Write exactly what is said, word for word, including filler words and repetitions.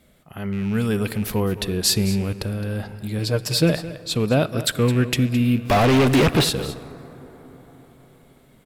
I'm really looking forward to seeing what uh, you guys have to say. So with that, let's go over to the body of the episode.